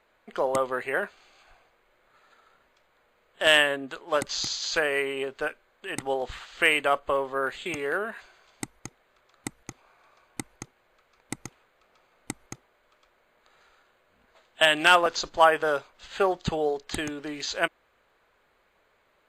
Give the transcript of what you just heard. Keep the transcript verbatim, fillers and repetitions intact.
wrinkle over here. And let's say that it will fade up over here. And now let's apply the fill tool to these.